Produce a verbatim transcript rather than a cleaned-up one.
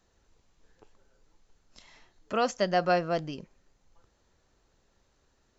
просто добавь воды